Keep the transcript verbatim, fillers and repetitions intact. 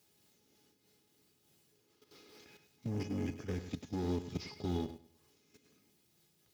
Можно ли красить волосы в школу?